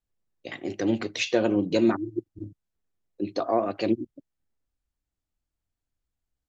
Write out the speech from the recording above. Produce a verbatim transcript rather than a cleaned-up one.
يعني انت ممكن تشتغل وتجمع. انت اه كمان.